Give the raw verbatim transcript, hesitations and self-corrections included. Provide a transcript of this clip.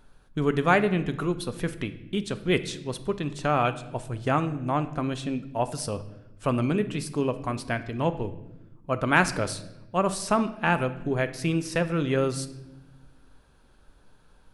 We were divided into groups of fifty, each of which was put in charge of a young non-commissioned officer from the military school of Constantinople or Damascus, or of some Arab who had seen several years